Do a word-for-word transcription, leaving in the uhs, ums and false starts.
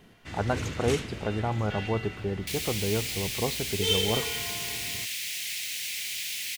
Однако в проекте программы работы приоритет отдается вопросу о переговорах